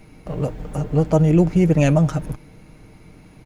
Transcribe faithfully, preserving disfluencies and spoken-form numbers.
แล้วแล้วตอนนี้ลูกพี่เป็นไงบ้างครับ